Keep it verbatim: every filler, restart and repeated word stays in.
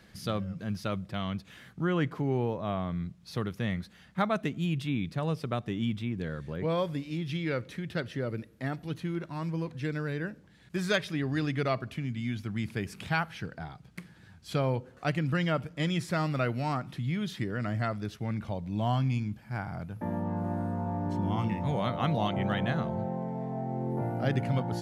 sub yeah. and subtones. Really cool um, sort of things. How about the E G? Tell us about the E G there, Blake. Well, the E G, you have two types. You have an amplitude envelope generator. This is actually a really good opportunity to use the Reface Capture app. So I can bring up any sound that I want to use here, and I have this one called Longing Pad. It's longing. Oh, I'm longing right now. I had to come up with